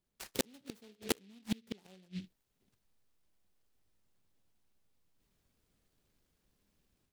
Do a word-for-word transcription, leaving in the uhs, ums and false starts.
كأنك مثال إيه إنها نهاية العالم.